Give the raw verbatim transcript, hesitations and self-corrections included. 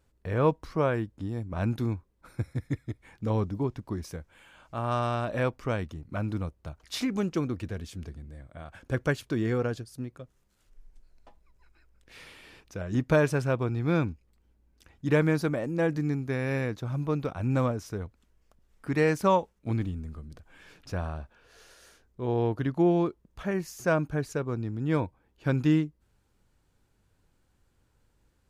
에어프라이기에 만두 넣어두고 듣고 있어요. 아, 에어프라이기 만두 넣었다. 칠 분 정도 기다리시면 되겠네요. 아, 백팔십 도 예열하셨습니까? 자, 이팔사사 번님은 일하면서 맨날 듣는데 저 한 번도 안 나왔어요. 그래서 오늘이 있는 겁니다. 자, 어, 그리고 팔삼팔사 번님은요. 현디